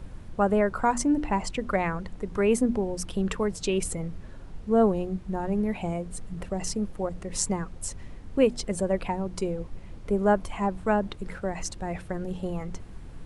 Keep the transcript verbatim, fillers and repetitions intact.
While they were crossing the pasture ground, the brazen bulls came towards Jason, lowing, nodding their heads, and thrusting forth their snouts, which, as other cattle do, they loved to have rubbed and caressed by a friendly hand.